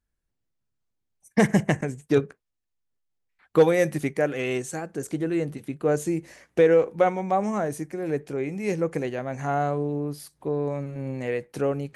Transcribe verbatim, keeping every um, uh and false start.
Yo, ¿cómo identificarlo? Exacto, es que yo lo identifico así, pero vamos, vamos a decir que el electro indie es lo que le llaman house con electrónica.